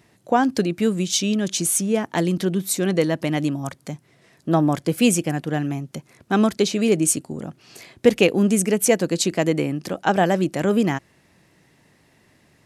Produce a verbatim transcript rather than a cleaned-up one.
quanto di più vicino ci sia all'introduzione della pena di morte. Non morte fisica naturalmente, ma morte civile di sicuro, perché un disgraziato che ci cade dentro avrà la vita rovinata.